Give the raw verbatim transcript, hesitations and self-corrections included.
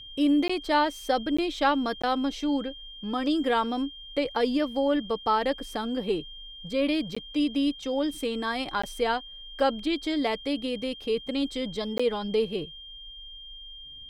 इं'दे चा सभनें शा मता मश्हूर मणिग्रामम् ते अय्यवोल बपारक संघ हे, जेह्ड़े जित्ती दी चोल सेनाएं आसेआ कब्जे च लैते गेदे खेतरें च जंदे रौंह्‌दे हे।